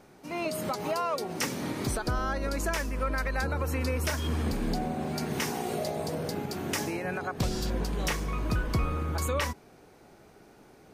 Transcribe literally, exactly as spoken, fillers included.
Pacquiao. Saka yung isa, hindi ko nakilala kung sino isa. Hindi na nakapag... Aso.